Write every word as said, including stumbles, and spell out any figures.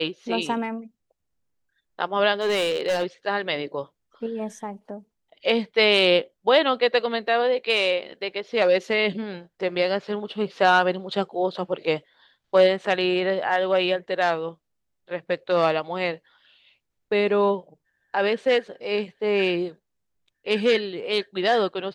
Y Lo sí, sabemos. estamos hablando de, de las visitas al médico. Sí, exacto. Este, bueno, que te comentaba de que, de que sí, a veces mm, te envían a hacer muchos exámenes, muchas cosas, porque pueden salir algo ahí alterado respecto a la mujer. Pero a veces este es el, el cuidado que uno